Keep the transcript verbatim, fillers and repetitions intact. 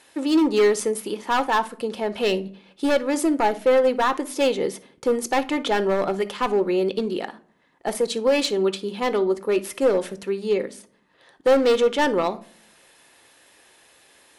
intervening years since the South African campaign, he had risen by fairly rapid stages to Inspector General of the Cavalry in India, a situation which he handled with great skill for three years. Then Major General,